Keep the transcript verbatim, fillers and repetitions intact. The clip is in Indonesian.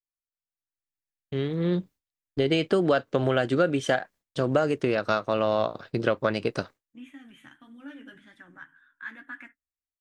Hmm, jadi itu buat pemula juga bisa coba gitu ya, Kak, kalau hidroponik itu? Bisa bisa, pemula juga bisa coba. Ada paket